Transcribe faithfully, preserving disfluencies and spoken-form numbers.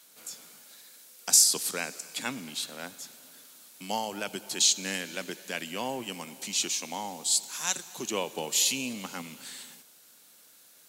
از سفرت کم می شود. ما لب تشنه لب دریایمان پیش شماست، هر کجا باشیم هم